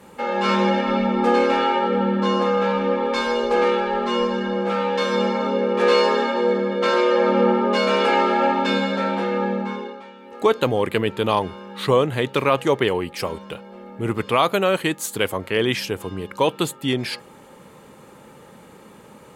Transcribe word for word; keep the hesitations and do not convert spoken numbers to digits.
Guten Morgen miteinander. Schön, habt ihr Radio B O eingeschaltet. Wir übertragen euch jetzt den evangelisch reformierten Gottesdienst